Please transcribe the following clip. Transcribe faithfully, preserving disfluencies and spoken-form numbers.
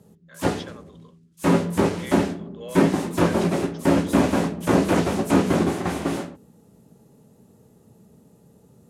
Yani İç Anadolu, Güneydoğu, Doğu Anadolu gerçekten çok güzel.